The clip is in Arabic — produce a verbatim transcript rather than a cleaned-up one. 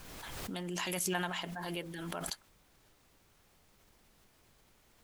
من الحاجات اللي انا بحبها جدا برضو.